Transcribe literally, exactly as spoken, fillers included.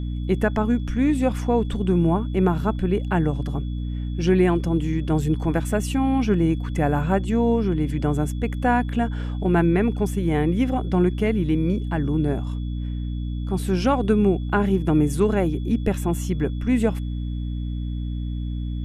est apparu plusieurs fois autour de moi et m'a rappelé à l'ordre. Je l'ai entendu dans une conversation, je l'ai écouté à la radio, je l'ai vu dans un spectacle, on m'a même conseillé un livre dans lequel il est mis à l'honneur. Quand ce genre de mots arrive dans mes oreilles hypersensibles plusieurs fois,